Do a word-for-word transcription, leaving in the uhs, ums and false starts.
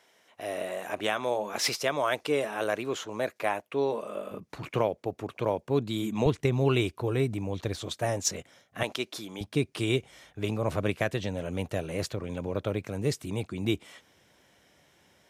Eh, abbiamo, assistiamo anche all'arrivo sul mercato, eh, purtroppo, purtroppo, di molte molecole, di molte sostanze anche chimiche che vengono fabbricate generalmente all'estero in laboratori clandestini, quindi